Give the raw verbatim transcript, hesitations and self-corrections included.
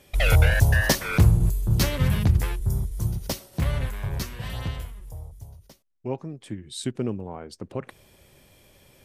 Welcome to Supernormalized, the podcast.